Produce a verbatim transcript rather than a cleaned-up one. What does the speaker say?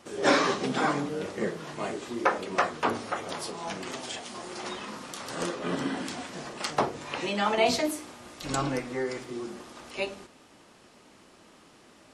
Here, Mike. Any nominations? Nominate Gary if you would. Okay.